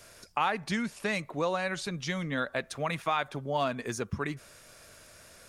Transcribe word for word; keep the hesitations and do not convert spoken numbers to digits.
I do think Will Anderson Junior at twenty-five to one is a pretty